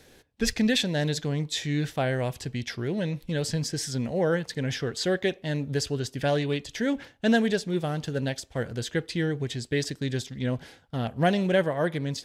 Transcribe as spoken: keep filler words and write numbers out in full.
This condition then is going to fire off to be true. And, you know, since this is an or, it's going to short circuit and this will just evaluate to true. And then we just move on to the next part of the script here, which is basically just, you know, uh, running whatever arguments